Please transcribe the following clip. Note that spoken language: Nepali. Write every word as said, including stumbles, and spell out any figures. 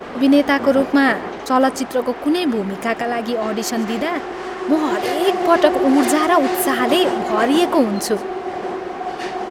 अभिनेताको रूपमा चलचित्रको कुनै भूमिकाका लागि अडिसन दिँदा म हरेक पटक ऊर्जा र उत्साहले भरिएको हुन्छु।